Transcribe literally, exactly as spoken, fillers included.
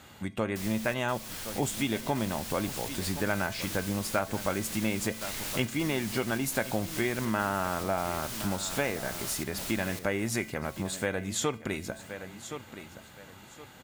vittoria di Netanyahu, ostile come noto all'ipotesi della nascita di uno Stato palestinese. E infine il giornalista conferma l'atmosfera che si respira nel paese, che è un'atmosfera di sorpresa.